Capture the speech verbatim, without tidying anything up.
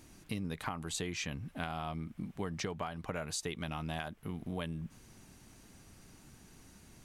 in the conversation, um, where Joe Biden put out a statement on that when